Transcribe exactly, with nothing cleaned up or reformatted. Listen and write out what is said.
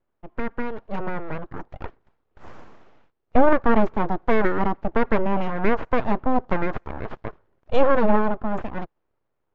papan ja mamman käteen. Joulukoristeelta Taana odotti papan neljää lasta ja kuutta naftalasta. Ihana joulukausi oli